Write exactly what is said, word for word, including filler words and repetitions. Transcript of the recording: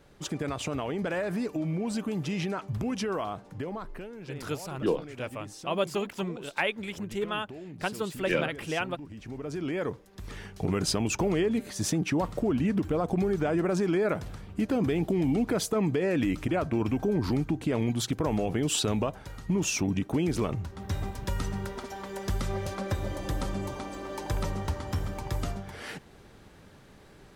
Música internacional em breve, o músico indígena Budjerah deu uma canja. Interessant, ja. Stefan. Aber zurück zum eigentlichen Thema. Kannst du uns vielleicht mal erklären, was... do ritmo brasileiro. Conversamos com ele, que se sentiu acolhido pela comunidade brasileira, e também com Lucas Tambelli, criador do conjunto que é um dos que promovem o samba no sul de Queensland.